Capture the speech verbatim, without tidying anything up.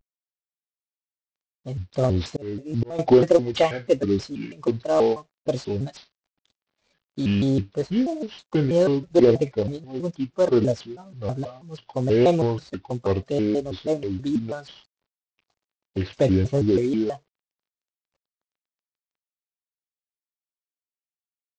Entonces, no encuentro mucha gente, pero sí he encontrado personas. Y pues sí, hemos tenido durante el camino algún tipo de relación, nos hablamos, comemos, se comparten, nos vemos, vidas, experiencias de vida.